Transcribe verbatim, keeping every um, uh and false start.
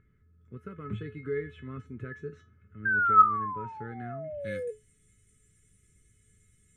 What's up? I'm Shaky Graves from Austin, Texas. I'm in the John Lennon bus right now. Yeah.